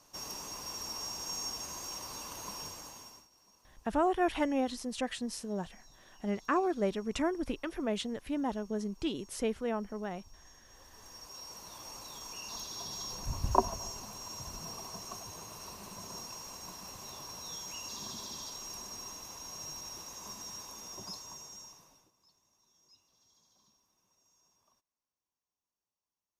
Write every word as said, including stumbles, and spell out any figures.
I followed out Henrietta's instructions to the letter, and an hour later returned with the information that Fiammetta was indeed safely on her way.